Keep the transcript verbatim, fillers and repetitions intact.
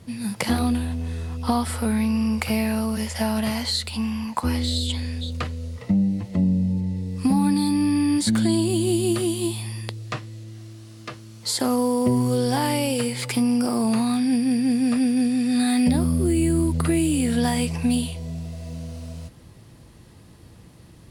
The counter, offering care without asking questions. Mornings cleaned, so life can go on. I know you grieve like me.